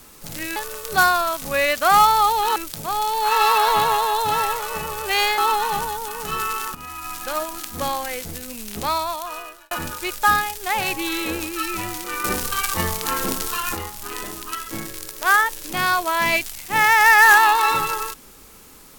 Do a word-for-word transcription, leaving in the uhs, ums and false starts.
In love with all you fall in love. Those boys who mock refined ladies. But now I tell